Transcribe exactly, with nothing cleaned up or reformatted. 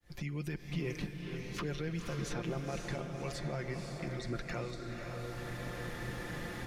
El objetivo de Piëch fue revitalizar la marca Volkswagen en los mercados